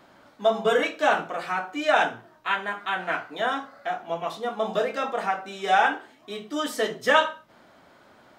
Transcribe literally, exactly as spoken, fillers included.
memberikan perhatian anak-anaknya, eh, maksudnya memberikan perhatian itu sejak